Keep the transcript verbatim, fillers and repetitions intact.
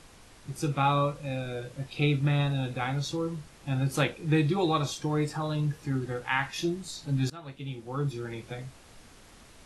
It's about a, a caveman and a dinosaur, and it's like they do a lot of storytelling through their actions, and there's not like any words or anything.